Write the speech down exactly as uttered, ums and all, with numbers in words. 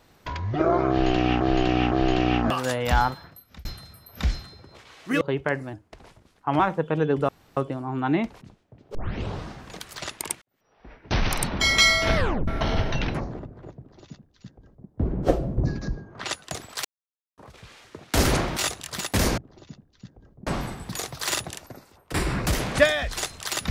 अरे यार सही पैड में हमारे से पहले देख होती हूँ ना ने